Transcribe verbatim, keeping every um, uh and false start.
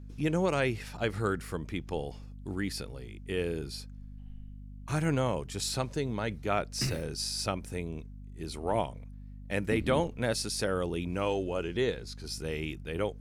You know what I, I've heard from people recently is, I don't know, just something my gut says something is wrong. And they mm-hmm. don't necessarily know what it is because they, they don't